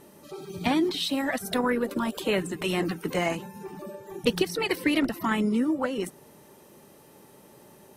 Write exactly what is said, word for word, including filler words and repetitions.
and share a story with my kids at the end of the day. It gives me the freedom to find new ways